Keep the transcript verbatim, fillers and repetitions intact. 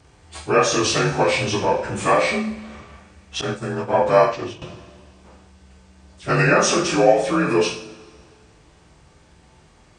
We ask those same questions about confession, same thing about baptism. And the answer to all three of those